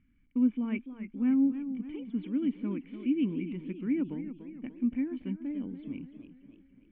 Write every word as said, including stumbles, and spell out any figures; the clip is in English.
It was like, well, the taste was really so exceedingly disagreeable that comparison fails me.